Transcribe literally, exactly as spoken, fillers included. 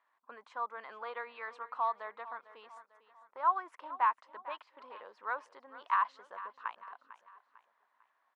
When the children in later years recalled their different feasts, they always came back to the baked potatoes roasted in the ashes of the pine cones.